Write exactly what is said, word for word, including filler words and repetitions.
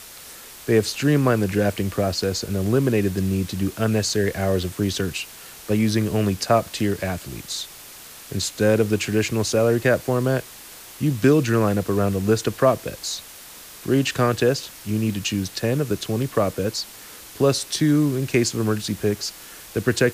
They have streamlined the drafting process and eliminated the need to do unnecessary hours of research by using only top-tier athletes. Instead of the traditional salary cap format, you build your lineup around a list of prop bets. For each contest, you need to choose ten of the twenty prop bets, plus two in case of emergency picks that protect